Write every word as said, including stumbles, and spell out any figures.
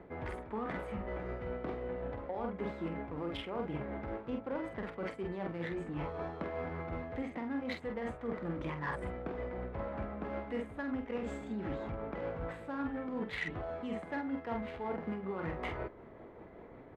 в спорте, отдыхе, в учебе и просто в повседневной жизни. Ты становишься доступным для нас. Ты самый красивый, самый лучший и самый комфортный город.